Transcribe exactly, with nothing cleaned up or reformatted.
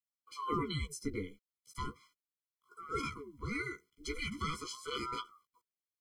grenades today. Where? Give me advice.